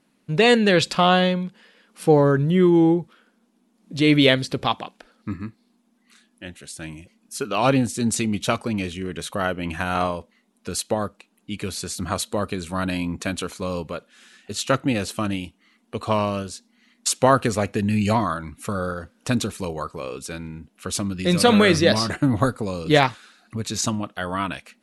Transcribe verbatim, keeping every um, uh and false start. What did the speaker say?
Then there's time for new J V Ms to pop up. Mm-hmm. Interesting. So the audience didn't see me chuckling as you were describing how the Spark ecosystem, how Spark is running TensorFlow, but it struck me as funny because Spark is like the new Yarn for TensorFlow workloads and for some of these in some ways, yes. modern workloads, yeah, which is somewhat ironic.